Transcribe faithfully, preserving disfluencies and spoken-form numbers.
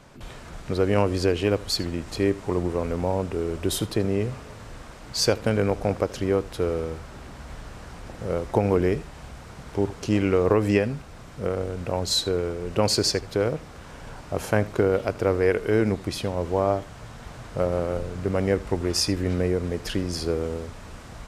Nous avions envisagé la possibilité pour le gouvernement de, de soutenir certains de nos compatriotes euh, euh, congolais pour qu'ils reviennent euh, dans, ce, dans ce secteur afin qu'à travers eux, nous puissions avoir euh, de manière progressive une meilleure maîtrise euh,